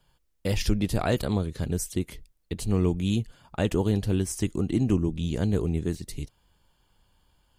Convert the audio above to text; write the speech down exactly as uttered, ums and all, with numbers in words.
Er studierte Altamerikanistik, Ethnologie, Altorientalistik und Indologie an der Universität.